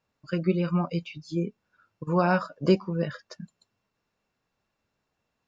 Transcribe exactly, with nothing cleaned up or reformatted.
régulièrement étudiées, voire découvertes.